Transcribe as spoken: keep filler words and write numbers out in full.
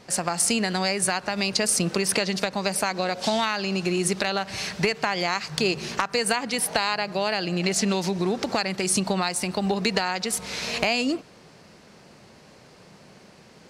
Essa vacina não é exatamente assim, por isso que a gente vai conversar agora com a Aline Grise para ela detalhar que, apesar de estar agora, Aline, nesse novo grupo, quarenta e cinco mais sem comorbidades, é importante